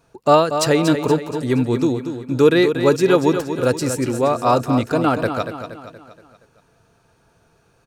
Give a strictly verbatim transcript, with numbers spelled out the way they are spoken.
ಅ ಛೈನಕೃಪ್ ಎಂಬುದು ದೊರೆ ವಜಿರವುಧ್ ರಚಿಸಿರುವ ಆಧುನಿಕ ನಾಟಕ.